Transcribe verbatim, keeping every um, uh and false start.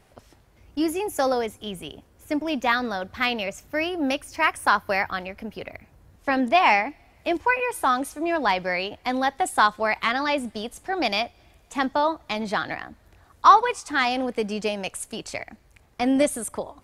Using Solo is easy. Simply download Pioneer's free MixTrack software on your computer. From there, import your songs from your library and let the software analyze beats per minute, tempo, and genre, all which tie in with the D J Mix feature. And this is cool.